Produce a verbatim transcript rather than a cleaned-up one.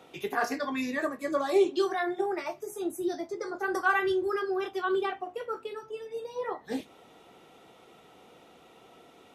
¿Y qué estás haciendo con mi dinero metiéndolo ahí? Gibran Luna, esto es sencillo. Te estoy demostrando que ahora ninguna mujer te va a mirar. ¿Por qué? Porque no tiene dinero. ¿Eh?